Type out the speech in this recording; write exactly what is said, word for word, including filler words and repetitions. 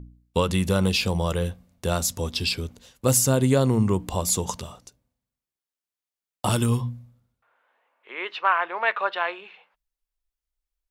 با دیدن شماره دست پاچه شد و سریعا اون رو پاسخ داد. الو؟ هیچ معلومه کجایی؟